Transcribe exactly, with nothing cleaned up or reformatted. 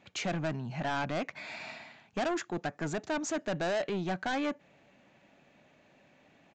Červený Hrádek. Jaroušku, tak zeptám se tebe, jaká je